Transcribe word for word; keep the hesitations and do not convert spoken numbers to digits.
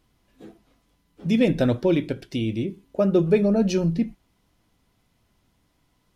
Diventano polipeptidi quando vengono aggiunti